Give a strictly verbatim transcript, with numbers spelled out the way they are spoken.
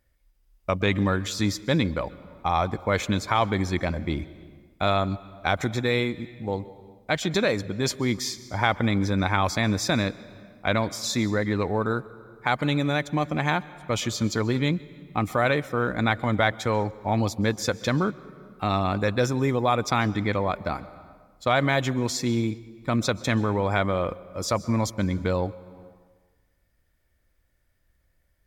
a big emergency spending bill. Uh, the question is, how big is it going to be? Um, after today, well, actually today's, but this week's happenings in the House and the Senate, I don't see regular order happening in the next month and a half, especially since they're leaving on Friday for and not coming back till almost mid-September. Uh, that doesn't leave a lot of time to get a lot done. So I imagine we'll see, come September, we'll have a, a supplemental spending bill.